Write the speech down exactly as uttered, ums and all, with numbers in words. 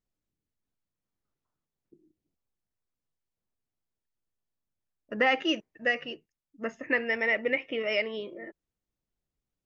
ده اكيد، ده اكيد. بس احنا بن- بنحكي يعني.